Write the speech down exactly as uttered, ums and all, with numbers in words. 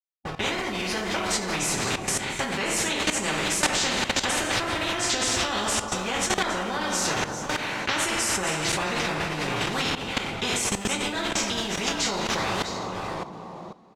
Been news on Fox in recent weeks, and this week is no exception, as the company has just passed yet another milestone. As explained by the company last week, its Midnight E V